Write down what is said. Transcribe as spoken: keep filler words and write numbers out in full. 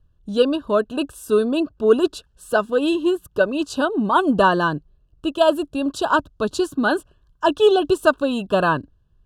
ییٚمہ ہوٹلٕکۍ سومنگ پولٕچ صفٲیی ہنٛز کٔمی چھےٚ من ڈالان تکیاز تم چھ اتھ پٔچھس منٛز اکی لٹہِ صفٲیی کران۔